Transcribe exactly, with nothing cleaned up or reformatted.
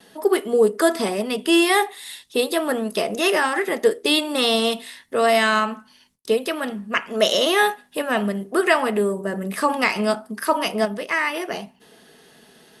có bị mùi cơ thể này kia á, khiến cho mình cảm giác ờ, rất là tự tin nè, rồi ờ, khiến cho mình mạnh mẽ á, khi mà mình bước ra ngoài đường và mình không ngại ngần không ngại ngần với ai á bạn.